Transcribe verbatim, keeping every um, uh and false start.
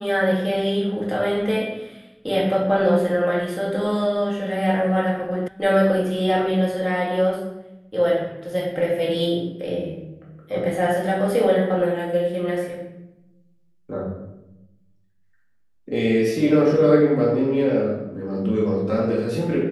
dejé de ir justamente y después cuando se normalizó todo, yo ya había arrancado la facultad, no me coincidían bien los horarios y bueno, entonces preferí eh, empezar a hacer otra cosa y bueno, es cuando arranqué el gimnasio. Claro. Eh, sí, no, yo la verdad que en pandemia me mantuve constante, o sea, siempre